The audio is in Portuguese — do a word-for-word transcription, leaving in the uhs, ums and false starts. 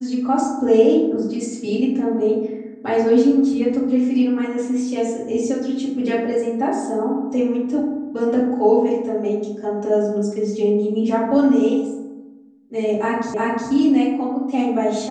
de cosplay, os desfiles também, mas hoje em dia eu tô preferindo mais assistir essa- esse outro tipo de apresentação. Tem muito banda cover também que canta as músicas de anime em japonês. É, aqui, aqui, né, como tem a embaixada,